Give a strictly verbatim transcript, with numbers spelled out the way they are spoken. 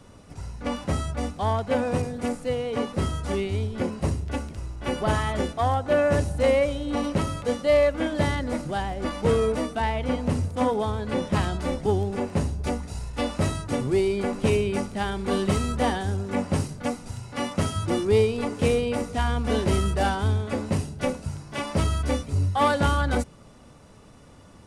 Others say it's strange, while others say the devil and his wife were fighting for one ham bone. Rain came tumbling down, the rain came tumbling down, all on a